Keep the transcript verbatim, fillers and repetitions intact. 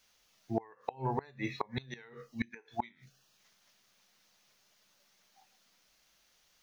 were already familiar with that wind.